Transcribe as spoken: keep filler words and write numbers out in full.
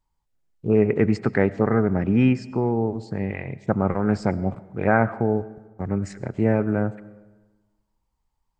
Eh, he visto que hay torre de mariscos, eh, camarones al mojo de ajo, camarones a la diabla.